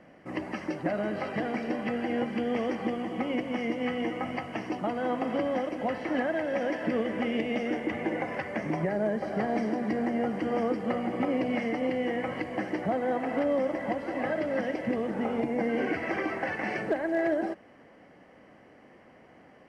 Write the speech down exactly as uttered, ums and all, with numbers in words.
Yarışkan gül yüzü zulfi, hanımdır koşları közi. Yarışkan gül yüzü zulfi, hanımdır koşları közi. Seni